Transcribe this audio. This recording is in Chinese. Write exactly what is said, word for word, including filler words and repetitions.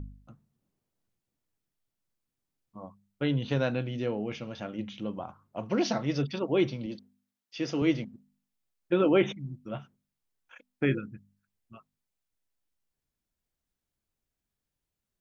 啊，所以你现在能理解我为什么想离职了吧？啊，不是想离职，其实我已经离职，其实我已经，其实我已经离职了。对的，对的。